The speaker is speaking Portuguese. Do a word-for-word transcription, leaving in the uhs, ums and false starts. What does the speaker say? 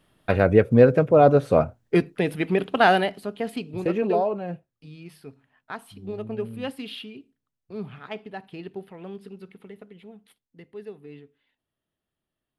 Ah, já vi a primeira temporada só. Eu tento ver a primeira temporada, né? Só que a Você é segunda, de quando eu. LOL, né? Isso. A segunda, quando eu fui Hum. assistir, um hype daquele, o povo falando, não sei o que, eu falei, sabe de uma? Depois eu vejo.